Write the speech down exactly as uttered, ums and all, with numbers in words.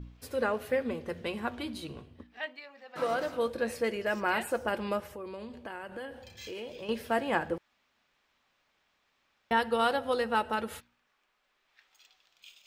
Misturar o fermento, é bem rapidinho. Agora vou transferir a massa para uma forma untada e enfarinhada. E agora vou levar para o